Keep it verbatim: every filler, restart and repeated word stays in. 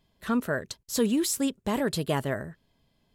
comfort, so you sleep better together.